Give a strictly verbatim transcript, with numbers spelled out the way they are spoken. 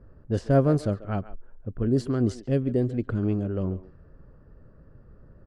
The servants are up. A policeman is evidently coming along.